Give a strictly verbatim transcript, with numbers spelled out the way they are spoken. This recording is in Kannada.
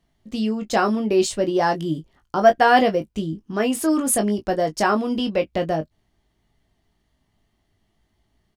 ಪಾರ್ವತಿಯು ಚಾಮುಂಡೇಶ್ವರಿಯಾಗಿ ಅವತಾರವೆತ್ತಿ ಮೈಸೂರು ಸಮೀಪದ ಚಾಮುಂಡಿ ಬೆಟ್ಟದ